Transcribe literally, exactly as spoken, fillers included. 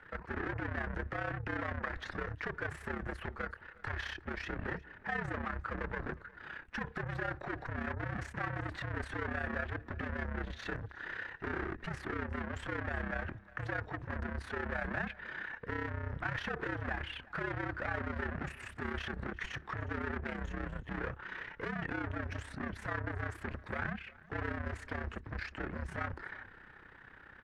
Yaptığı dönemde dar dolambaçlı, çok az sayıda sokak taş döşeli, her zaman kalabalık. Çok da güzel kokmuyor. Bunu İstanbul için de söylerler hep bu dönemler için. E, pis olduğunu söylerler, güzel kokmadığını söylerler. E, ahşap evler, kalabalık ailelerin üst üste yaşadığı küçük kulübelere benziyordu diyor. En öldürücü sınırsal bir hastalık var. Orayı mesken tutmuştu. İnsan